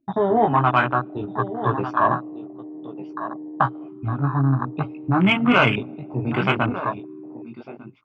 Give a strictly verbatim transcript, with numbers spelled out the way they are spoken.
方を学ばれたっていうことですか？あ、なるほどなるほど。え、何年ぐらいこう勉強されたんですか？